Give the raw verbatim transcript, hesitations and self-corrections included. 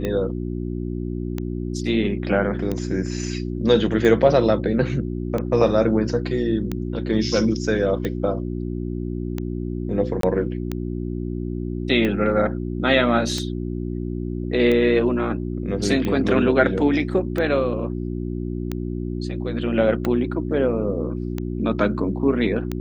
edad. Sí, claro. Entonces, no, yo prefiero pasar la pena, para pasar la vergüenza que a que mi salud se vea afectada de una forma horrible. Sí, es verdad. No, y además, eh, uno No sé se si piensas encuentra lo un mismo que lugar yo. público, pero se encuentra un lugar público, pero no tan concurrido.